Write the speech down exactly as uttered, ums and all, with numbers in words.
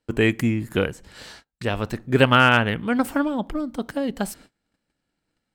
vou ter que coisa. Já vou ter que gramar, mas não faz mal, pronto, ok, está-se.